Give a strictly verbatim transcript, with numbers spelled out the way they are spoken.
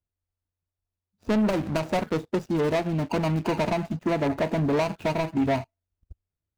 Zenbait basarto espezie eragin ekonomiko garrantzitsua daukaten belar txarrak dira.